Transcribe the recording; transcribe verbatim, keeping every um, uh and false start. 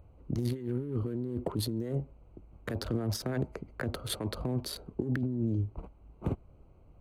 dix-huit rue René Cousinet, quatre-vingt-cinq, quatre cent trente Aubigny